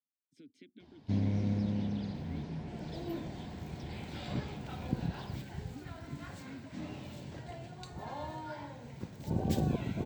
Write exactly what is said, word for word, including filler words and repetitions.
So tip number three.